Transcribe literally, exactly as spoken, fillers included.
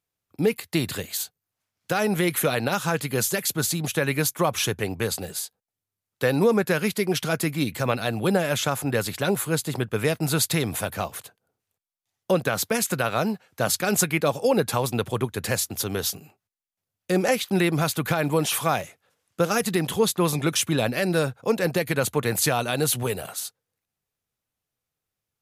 Mick Dietrichs. Dein Weg für ein nachhaltiges sechs- bis siebenstelliges Dropshipping-Business. Denn nur mit der richtigen Strategie kann man einen Winner erschaffen, der sich langfristig mit bewährten Systemen verkauft. Und das Beste daran, das Ganze geht auch ohne tausende Produkte testen zu müssen. Im echten Leben hast du keinen Wunsch frei. Bereite dem trostlosen Glücksspiel ein Ende und entdecke das Potenzial eines Winners.